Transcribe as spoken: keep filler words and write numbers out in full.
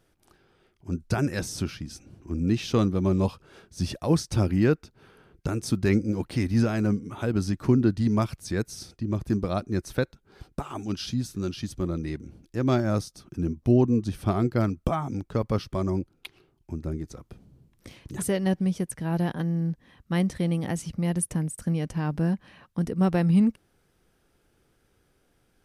Und dann erst zu schießen. Und nicht schon, wenn man noch sich austariert, dann zu denken, okay, diese eine halbe Sekunde, die macht's jetzt, die macht den Braten jetzt fett, bam, und schießt und dann schießt man daneben. Immer erst in den Boden sich verankern, bam, Körperspannung und dann geht's ab. Das ja. erinnert mich jetzt gerade an mein Training, als ich Mehrdistanz trainiert habe und immer beim Hin